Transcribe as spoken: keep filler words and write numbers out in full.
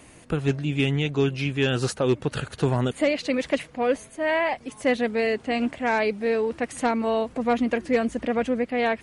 sprawiedliwie, niegodziwie zostały potraktowane. Chcę jeszcze mieszkać w Polsce i chcę, żeby ten kraj był tak samo poważnie traktujący prawa człowieka jak